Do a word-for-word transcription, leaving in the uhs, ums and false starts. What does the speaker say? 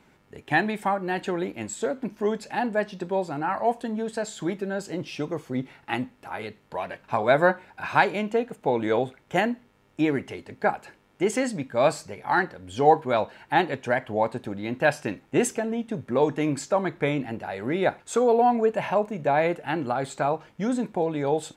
They can be found naturally in certain fruits and vegetables and are often used as sweeteners in sugar-free and diet products. However, a high intake of polyols can irritate the gut. This is because they aren't absorbed well and attract water to the intestine. This can lead to bloating, stomach pain and diarrhea. So along with a healthy diet and lifestyle, using polyols